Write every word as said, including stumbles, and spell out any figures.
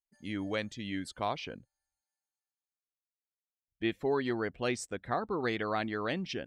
you when to use caution. Before you replace the carburetor on your engine,